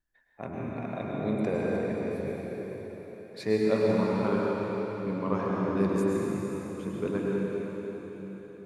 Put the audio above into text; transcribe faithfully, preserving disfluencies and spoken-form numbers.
أنا وأنت شايف أنهي مرحلة من مراحل المدارس دي في البلد؟